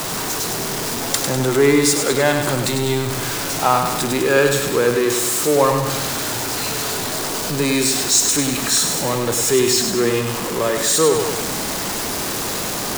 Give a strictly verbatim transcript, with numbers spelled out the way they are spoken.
And the rays again continue uh, to the edge where they form these streaks on the face grain like so.